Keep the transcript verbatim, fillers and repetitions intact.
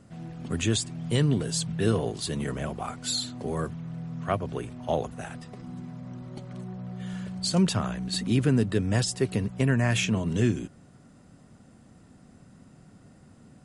or just endless bills in your mailbox, or probably all of that. Sometimes even the domestic and international news